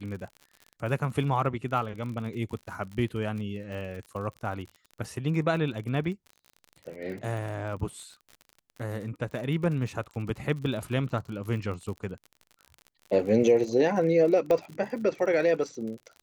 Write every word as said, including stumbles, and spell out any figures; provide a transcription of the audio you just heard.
الفيلم ده. فده كان فيلم عربي كده على جنب، انا ايه كنت حبيته يعني، آه، اتفرجت عليه. بس اللي نيجي بقى للاجنبي، تمام. آه بص، آه انت تقريبا مش هتكون بتحب الافلام بتاعت الافينجرز وكده. افنجرز يعني لا بتح- بحب اتفرج عليها، بس م-